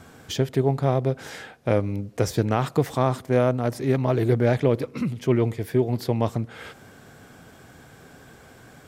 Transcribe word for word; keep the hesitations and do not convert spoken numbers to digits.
Beschäftigung habe, ähm, dass wir nachgefragt werden als ehemalige Bergleute, Entschuldigung, hier Führung zu machen.